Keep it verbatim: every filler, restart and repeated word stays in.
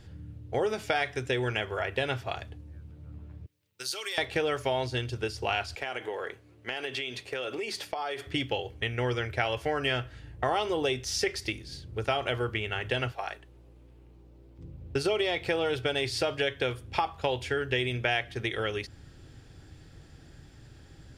or the fact that they were never identified. The Zodiac Killer falls into this last category, managing to kill at least five people in Northern California around the late sixties without ever being identified. The Zodiac Killer has been a subject of pop culture dating back to the early